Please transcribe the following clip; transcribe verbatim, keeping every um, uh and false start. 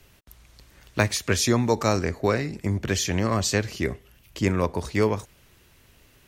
La expresión vocal de Hui impresionó a Sergio, quien lo acogió bajo